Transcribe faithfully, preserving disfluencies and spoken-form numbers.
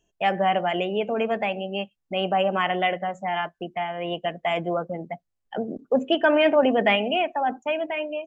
या घर वाले ये थोड़ी बताएंगे कि नहीं भाई हमारा लड़का शराब पीता है, ये करता है, जुआ खेलता है। अब उसकी कमियां थोड़ी बताएंगे, सब अच्छा ही बताएंगे।